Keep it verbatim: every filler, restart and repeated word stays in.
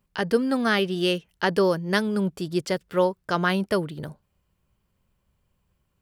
ꯑꯗꯨꯝ ꯅꯨꯡꯉꯥꯏꯔꯤꯌꯦ, ꯑꯗꯣ ꯅꯪ ꯅꯨꯡꯇꯤꯒꯤ ꯆꯠꯄ꯭ꯔꯣ, ꯀꯃꯥꯏ ꯇꯧꯔꯤꯅꯣ?